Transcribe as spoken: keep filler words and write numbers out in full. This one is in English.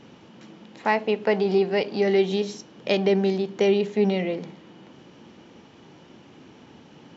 Five people delivered eulogies at the military funeral.